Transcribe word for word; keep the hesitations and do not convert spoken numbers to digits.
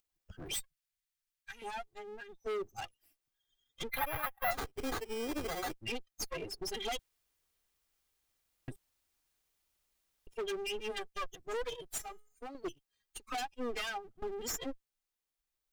person I have in my whole life. And coming across these media like MakeSpace was a head for the media that devoted itself fully to cracking down on misinformation